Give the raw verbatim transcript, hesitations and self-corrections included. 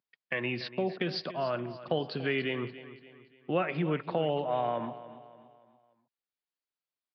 and he's focused on cultivating what he would call um,